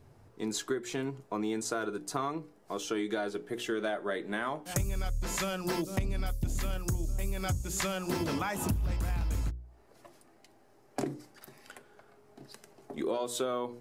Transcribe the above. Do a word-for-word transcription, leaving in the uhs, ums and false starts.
inscription on the inside of the tongue. I'll show you guys a picture of that right now. Hanging out the sunroof, hanging out the sunroof, hanging out the sunroof. The license plate. You also